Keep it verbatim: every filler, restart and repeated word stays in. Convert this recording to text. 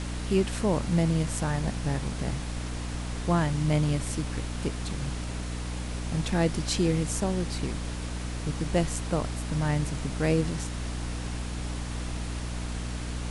He had fought many a silent battle there, won many a secret victory, and tried to cheer his solitude with the best thoughts the minds of the bravest